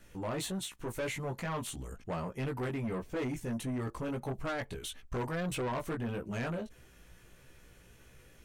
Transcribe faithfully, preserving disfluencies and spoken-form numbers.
licensed professional counselor while integrating your faith into your clinical practice. Programs are offered in Atlanta,